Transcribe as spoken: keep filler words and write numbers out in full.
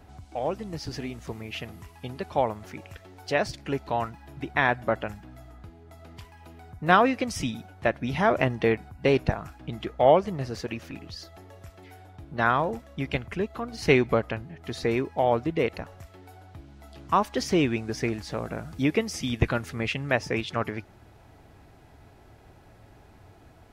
all the necessary information in the column field. Just click on the Add button. Now you can see that we have entered data into all the necessary fields. Now you can click on the Save button to save all the data. After saving the sales order, you can see the confirmation message notification.